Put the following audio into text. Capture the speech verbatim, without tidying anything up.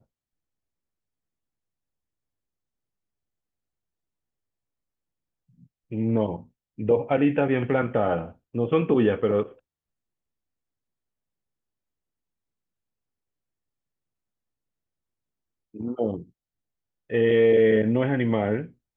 No, dos alitas bien plantadas. No son tuyas, pero no. Eh, no es animal.